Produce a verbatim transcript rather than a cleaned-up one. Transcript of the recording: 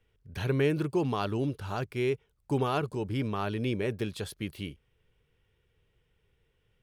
دھرمیندر کو معلوم تھا کہ کمار کو بھی مالنی میں دلچسپی تھی۔